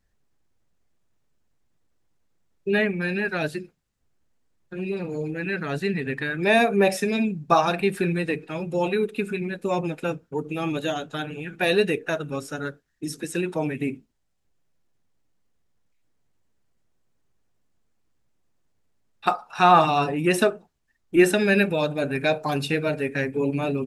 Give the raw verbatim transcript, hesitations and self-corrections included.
नहीं, मैंने राशि नहीं, वो मैंने राजी नहीं देखा है। मैं मैक्सिमम बाहर की फिल्में देखता हूँ, बॉलीवुड की फिल्में तो अब मतलब उतना मजा आता नहीं है, पहले देखता था बहुत सारा, स्पेशली कॉमेडी। हाँ हाँ हाँ, ये सब ये सब मैंने बहुत बार देखा, पांच छह बार देखा है, गोलमाल हो